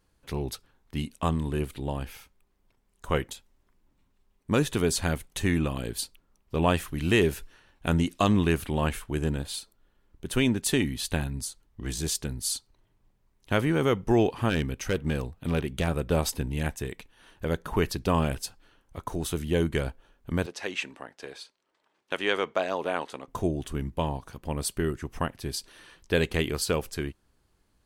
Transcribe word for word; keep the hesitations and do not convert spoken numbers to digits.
titled The Unlived Life. Quote, "Most of us have two lives, the life we live and the unlived life within us. Between the two stands resistance. Have you ever brought home a treadmill and let it gather dust in the attic? Ever quit a diet, a course of yoga, a meditation practice? Have you ever bailed out on a call to embark upon a spiritual practice, dedicate yourself to